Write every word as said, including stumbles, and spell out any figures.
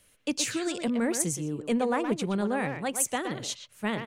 It truly immerses you in the language you want to learn, like Spanish, French,